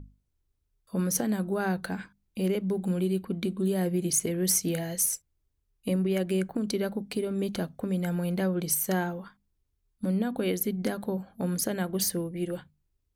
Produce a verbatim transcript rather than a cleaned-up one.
Omusana gwaka era ebbugumu liri ku diguli abiri Celsius. Embuyaga ekuntira ku kilomita kkumi na mwenda buli ssaawa. Mu nnaku eziddako omusana gusuubirwa.